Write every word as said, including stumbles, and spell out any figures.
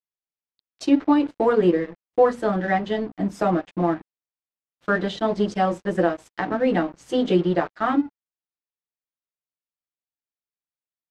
two point four liter four-cylinder engine, and so much more. For additional details, visit us at Merino C J D dot com